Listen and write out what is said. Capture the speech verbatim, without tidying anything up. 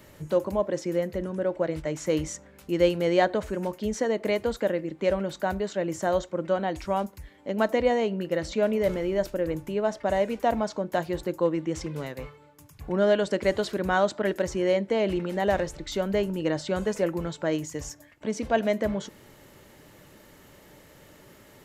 como presidente número cuarenta y seis y de inmediato firmó quince decretos que revirtieron los cambios realizados por Donald Trump en materia de inmigración y de medidas preventivas para evitar más contagios de COVID diecinueve. Uno de los decretos firmados por el presidente elimina la restricción de inmigración desde algunos países, principalmente musulmanes.